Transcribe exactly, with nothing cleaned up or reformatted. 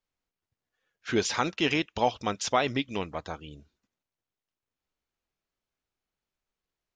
Fürs Handgerät braucht man zwei Mignon-Batterien.